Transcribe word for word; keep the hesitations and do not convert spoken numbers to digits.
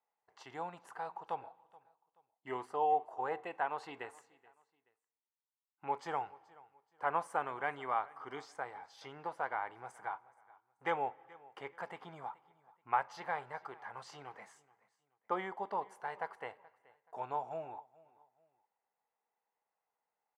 治療に使うことも予想を超えて楽しいです。もちろん楽しさの裏には苦しさやしんどさがありますが、でも結果的には間違いなく楽しいのですということを伝えたくてこの本を